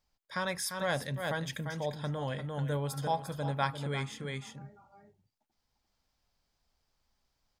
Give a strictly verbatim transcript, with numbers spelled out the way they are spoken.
Panic spread in French-controlled Hanoi, and there was talk of an evacuation.